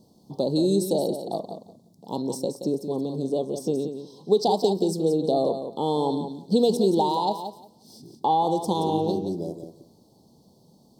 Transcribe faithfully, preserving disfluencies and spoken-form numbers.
But he says, oh, I'm the sexiest woman he's ever seen, which I think is really dope. Um, he makes me laugh all the time.